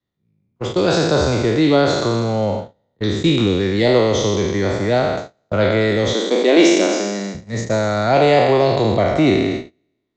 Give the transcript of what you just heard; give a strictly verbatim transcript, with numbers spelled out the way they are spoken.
Pues todas estas iniciativas, como el ciclo de diálogo sobre privacidad, para que los especialistas en esta área puedan compartir